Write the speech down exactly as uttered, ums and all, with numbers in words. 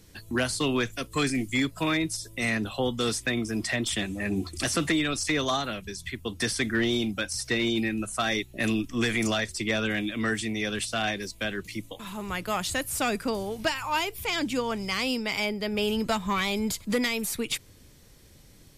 wrestle with opposing viewpoints and hold those things in tension. And that's something you don't see a lot of, is people disagreeing but staying in the fight and living life together and emerging the other side as better people. Oh my gosh, that's so cool. But I've found your name and the meaning behind the name Switch